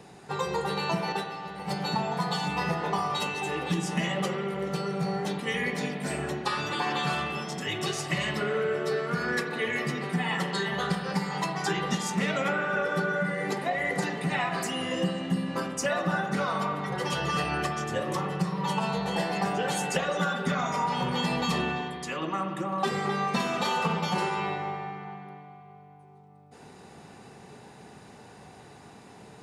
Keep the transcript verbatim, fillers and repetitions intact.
Take this hammer, carry to town. Take this hammer, carry to captain. Take this hammer, carry to captain. Tell my gone, tell him I'm gone. Just tell him I'm gone. Tell him I'm gone.